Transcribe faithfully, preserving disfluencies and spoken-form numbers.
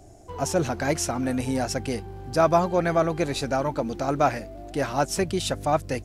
असल हकाइक सामने नहीं आ सके। जाँ बाहक होने वालों के रिश्तेदारों का मुतालबा है कि हादसे की शफाफ